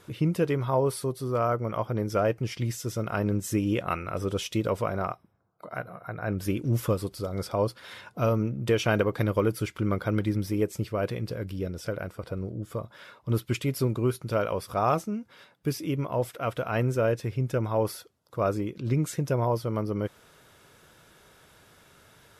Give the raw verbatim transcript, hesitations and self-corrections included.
hinter dem Haus sozusagen und auch an den Seiten schließt es an einen See an. Also das steht auf einer an einem Seeufer sozusagen, das Haus. Ähm, der scheint aber keine Rolle zu spielen. Man kann mit diesem See jetzt nicht weiter interagieren. Das ist halt einfach dann nur Ufer. Und es besteht so im größten Teil aus Rasen, bis eben auf, auf der einen Seite hinterm Haus, quasi links hinterm Haus, wenn man so möchte,